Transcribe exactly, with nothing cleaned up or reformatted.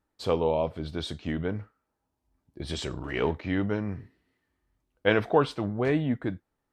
Soloff, is this a Cuban? Is this a real Cuban? And of course, the way you could